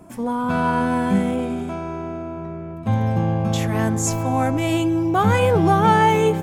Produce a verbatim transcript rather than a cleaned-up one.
fly, transforming my life